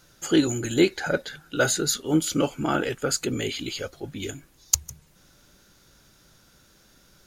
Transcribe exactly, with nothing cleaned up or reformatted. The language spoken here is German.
Aufregung gelegt hat, lass es uns noch mal etwas gemächlicher probieren.